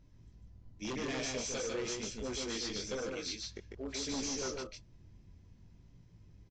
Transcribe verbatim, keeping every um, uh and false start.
The International Federation of Horse Racing Authorities, Horse Show